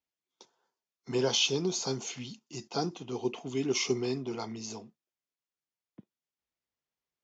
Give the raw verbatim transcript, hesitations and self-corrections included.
Mais la chienne s'enfuit et tente de retrouver le chemin de la maison.